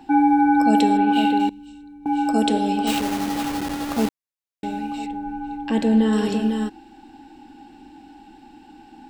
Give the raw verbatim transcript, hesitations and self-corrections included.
Kodosh, Kodosh, Kodosh, Adonai,